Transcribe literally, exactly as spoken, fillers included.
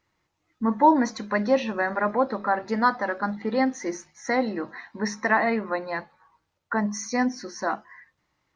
Мы полностью поддерживаем работу координатора Конференции с целью выстраивания консенсуса.